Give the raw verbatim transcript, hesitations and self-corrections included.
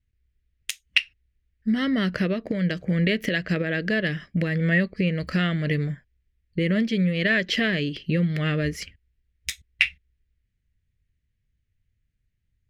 Maama akaba akunda kundeetera akabaragara bwanyuma y'okwimuka aha murimo. Leero nginywire aha chai y'omu mwabazyo.